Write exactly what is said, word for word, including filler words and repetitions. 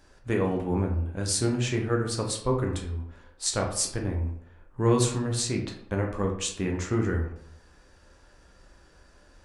The old woman, as soon as she heard herself spoken to, stopped spinning, rose from her seat, and approached the intruder.